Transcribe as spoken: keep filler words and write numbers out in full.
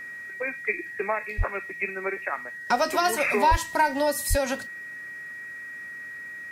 списки і всіма іншими подібними речами. А от вас, що... ваш прогноз все ж...